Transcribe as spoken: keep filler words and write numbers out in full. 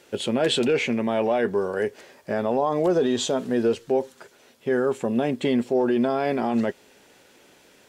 It's a nice addition to my library, and along with it he sent me this book here from nineteen forty-nine on